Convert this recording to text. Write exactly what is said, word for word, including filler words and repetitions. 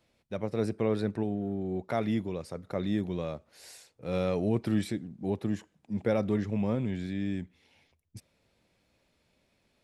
Dá pra trazer, por exemplo, o Calígula, sabe? Calígula, ah, outros, outros imperadores romanos e